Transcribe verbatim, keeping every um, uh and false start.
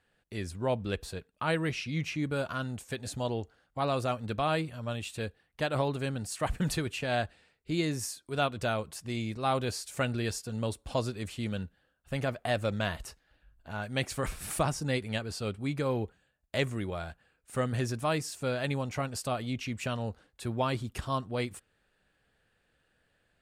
is Rob Lipsett, Irish YouTuber and fitness model. While I was out in Dubai, I managed to get a hold of him and strap him to a chair. He is, without a doubt, the loudest, friendliest and most positive human I think I've ever met. Uh, it makes for a fascinating episode. We go everywhere, from his advice for anyone trying to start a YouTube channel to why he can't wait.